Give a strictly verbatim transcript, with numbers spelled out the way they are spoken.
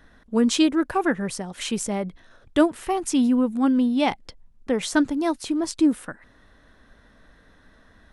When she had recovered herself, she said, "Don't fancy you have won me yet. There's something else you must do first."